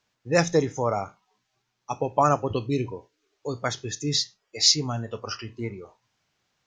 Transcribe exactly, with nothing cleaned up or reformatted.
Δεύτερη φορά, από πάνω από τον πύργο, ο υπασπιστής εσήμανε το προσκλητήριο.